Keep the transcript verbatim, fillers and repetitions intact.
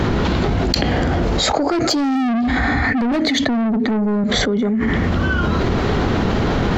Скукотень. Давайте что-нибудь другое обсудим.